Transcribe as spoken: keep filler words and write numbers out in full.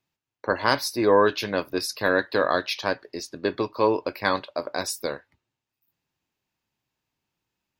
Perhaps the origin of this character archetype is the biblical account of Esther.